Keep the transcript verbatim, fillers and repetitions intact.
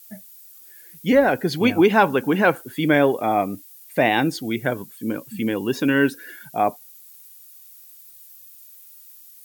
Yeah, because we, yeah. we have like we have female um, fans, we have female female listeners. Uh,